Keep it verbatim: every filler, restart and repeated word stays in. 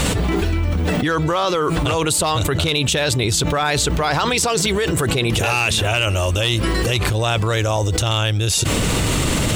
Your brother wrote a song for Kenny Chesney. Surprise, surprise. How many songs has he written for Kenny Chesney? Gosh, I don't know. They they collaborate all the time. This